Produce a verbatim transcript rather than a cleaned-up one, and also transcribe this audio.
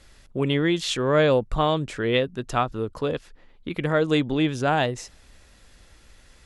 When he reached a royal palm tree at the top of the cliff, he could hardly believe his eyes.